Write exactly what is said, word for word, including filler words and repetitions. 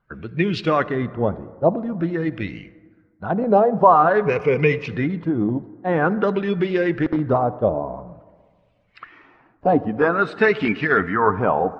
But News Talk eight twenty, W B A P, ninety-nine point five F M H D two, and W B A P dot com. Thank you, Dennis. Taking care of your health